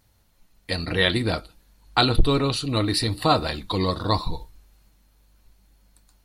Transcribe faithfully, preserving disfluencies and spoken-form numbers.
En realidad, a los toros no les enfada el color rojo.